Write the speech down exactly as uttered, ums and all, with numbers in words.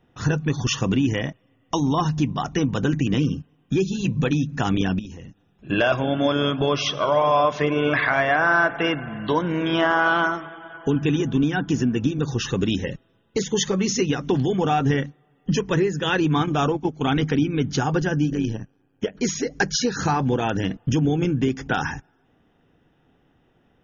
आखिरत में खुशखबरी है, अल्लाह की बातें बदलती नहीं, यही बड़ी कामयाबी है। लहुमुल बुश्रा फिल हयातिद दुनिया, उनके लिए दुनिया की जिंदगी में खुशखबरी है। इस खुशखबरी से या तो वो मुराद है जो परहेजगार ईमानदारों को कुरान करीम में जा बजा दी गई है, या इससे अच्छे ख्वाब मुराद हैं जो मोमिन देखता है।